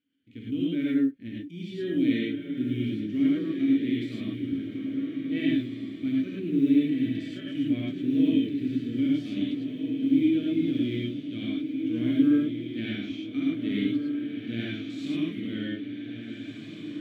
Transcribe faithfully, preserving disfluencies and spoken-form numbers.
Think of no better and easier way than using driver update software. And by clicking the link in the description box below to visit the website w w w dot driver dash update dash software